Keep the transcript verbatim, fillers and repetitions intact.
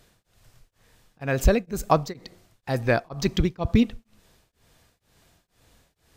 and I'll select this object as the object to be copied.